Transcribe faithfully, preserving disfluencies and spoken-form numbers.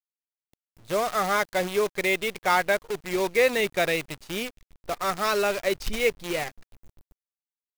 जँ अहाँ कहियो क्रेडिट कार्डक उपयोगे नहि करैत छी तँ अहाँ लग अछिये किएक?